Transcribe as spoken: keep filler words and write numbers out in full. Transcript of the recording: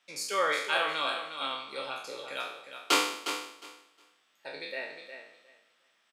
story. I don't know it. Um, you'll have to look it up. Look it up. Have a good day. Have a good day.